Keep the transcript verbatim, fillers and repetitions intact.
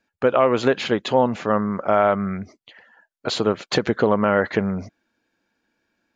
but I was literally torn from um, a sort of typical American